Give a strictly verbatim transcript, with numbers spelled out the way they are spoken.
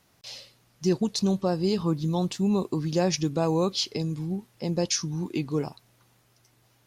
Des routes non pavées relient Mantoum aux villages de Bawok, Mbou, Mbatchoubou et Gola.